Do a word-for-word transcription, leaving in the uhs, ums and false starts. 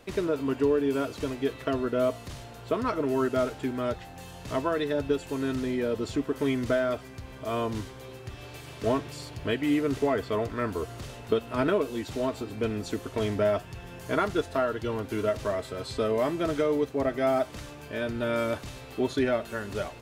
thinking that the majority of that's going to get covered up, so I'm not going to worry about it too much. I've already had this one in the uh, the super clean bath um, once, maybe even twice, I don't remember. But I know at least once it's been in the super clean bath, and I'm just tired of going through that process. So I'm going to go with what I got, and uh, we'll see how it turns out.